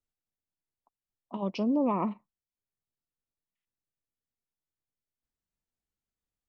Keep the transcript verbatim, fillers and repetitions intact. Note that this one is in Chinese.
哦，真的吗？